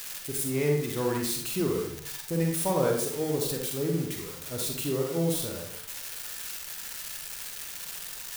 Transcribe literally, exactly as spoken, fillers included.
If the end is already secured, then it follows that all the steps leading to it are secure also.